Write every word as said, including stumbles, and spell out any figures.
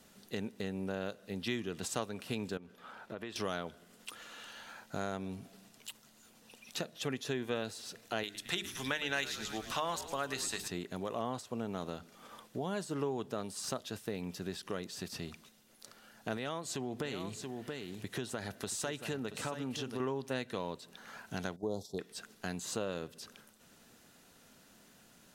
in, in, uh, in Judah, the southern kingdom of Israel. Um, chapter twenty-two, verse eight. People from many nations will pass by this city and will ask one another, why has the Lord done such a thing to this great city? And the answer will be, answer will be because they have forsaken the covenant of the Lord their God and have worshipped and served